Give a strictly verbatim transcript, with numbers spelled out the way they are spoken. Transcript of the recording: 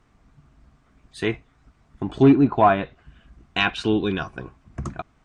See? Completely quiet. Absolutely nothing.